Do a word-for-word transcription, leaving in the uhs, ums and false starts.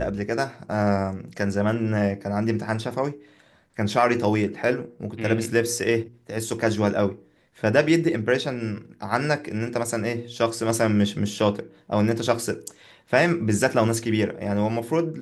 قبل كده. آم، كان زمان، آه، كان عندي امتحان شفوي. كان شعري طويل حلو، وكنت لابس امم. لبس ايه تحسه كاجوال قوي. فده بيدي امبريشن عنك ان انت مثلا ايه شخص مثلا مش مش شاطر، او ان انت شخص فاهم، بالذات لو ناس كبيره. يعني هو المفروض